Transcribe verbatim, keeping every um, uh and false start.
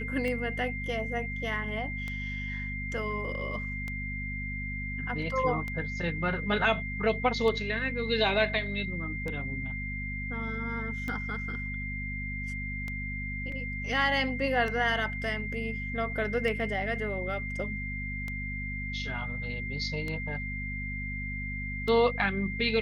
को नहीं पता कैसा क्या है। तो अब देख तो लो फिर से एक बार, मतलब आप प्रॉपर सोच लेना, क्योंकि ज्यादा टाइम नहीं दूंगा फिर अभी मैं। हाँ। यार एमपी कर दो यार, अब तो एमपी लॉक कर दो, देखा जाएगा जो होगा अब तो। चलो ये भी सही है फिर। तो एमपी